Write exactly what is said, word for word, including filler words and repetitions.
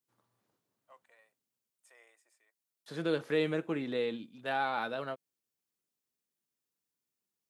Ok, sí, sí, sí. Yo siento que Freddie Mercury le da, da una...